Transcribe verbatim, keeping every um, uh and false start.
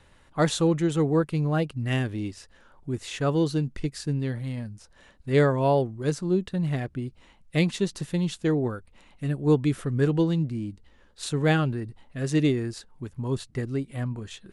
Our soldiers are working like navvies, with shovels and picks in their hands. They are all resolute and happy, anxious to finish their work, and it will be formidable indeed, surrounded, as it is, with most deadly ambushes.